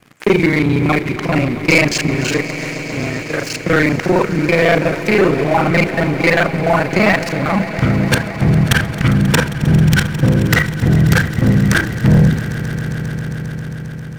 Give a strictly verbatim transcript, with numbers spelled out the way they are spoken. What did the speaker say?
figuring you might be playing dance music, and that's very important to get out of that field. You want to make them get up and want to dance, you know?